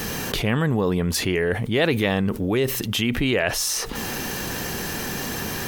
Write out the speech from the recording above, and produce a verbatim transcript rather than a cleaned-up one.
Cameron Williams here, yet again, with G P S.